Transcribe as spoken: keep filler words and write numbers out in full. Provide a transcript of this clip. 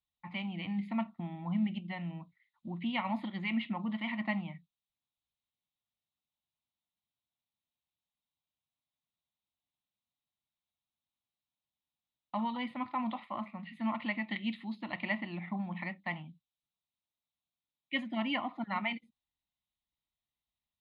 تاني، لإن السمك مهم جدًا و وفيه عناصر غذائية مش موجودة في أي حاجة تانية. آه والله السمك طعمه تحفة أصلًا، تحس إن هو أكلة كده تغيير في وسط الأكلات اللحوم والحاجات التانية. كذا طريقة أصلًا لعمايل الس